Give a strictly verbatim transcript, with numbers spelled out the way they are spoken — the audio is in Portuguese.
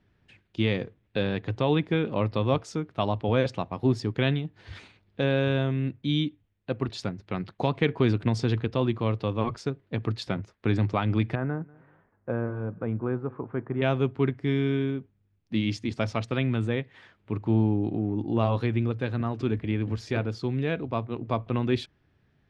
que é a católica, a ortodoxa, que está lá para o oeste, lá para a Rússia, a Ucrânia, um, e a protestante. Pronto, qualquer coisa que não seja católica ou ortodoxa é protestante. Por exemplo, a anglicana, uh, a inglesa, foi, foi criada porque, e isto, isto é só estranho, mas é, porque o, o, lá o rei de Inglaterra na altura queria divorciar a sua mulher, o Papa, o Papa não deixou,